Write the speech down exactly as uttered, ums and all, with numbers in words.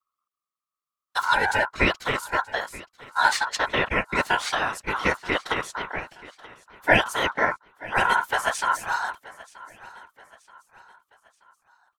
Heute Beatrice wird es, außer Leben with ourselves with your Beatrice degree. For example, women physicians lab.